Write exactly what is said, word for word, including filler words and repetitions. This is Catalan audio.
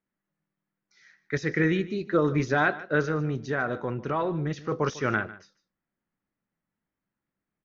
Que s'acrediti que el visat és el mitjà de control més proporcionat.